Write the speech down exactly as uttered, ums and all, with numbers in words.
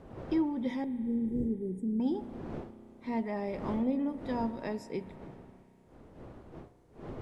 It would have been visible to me had I only looked up as it